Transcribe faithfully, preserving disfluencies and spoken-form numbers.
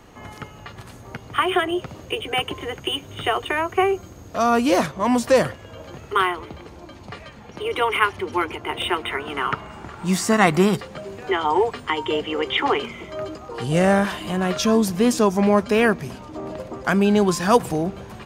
Hi, honey. Did you make it to the Feast shelter okay? Uh, yeah, almost there. Miles, you don't have to work at that shelter, you know. You said I did. No, I gave you a choice. Yeah, and I chose this over more therapy. I mean, it was helpful,